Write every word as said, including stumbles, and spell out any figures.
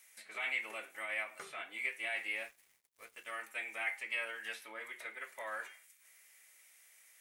because I need to let it dry out in the sun. You get the idea. Put the darn thing back together just the way we took it apart.